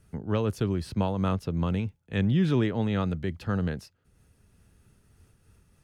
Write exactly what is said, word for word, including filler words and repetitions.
relatively small amounts of money, and usually only on the big tournaments.